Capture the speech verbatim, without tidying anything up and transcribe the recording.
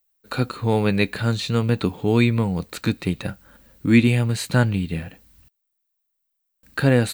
各方面で監視の目と包囲網を作っていたウィリアム・スタンリーである。彼は